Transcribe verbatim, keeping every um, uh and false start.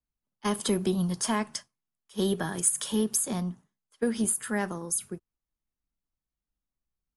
After being attacked, Kaiba escapes and, through his travels,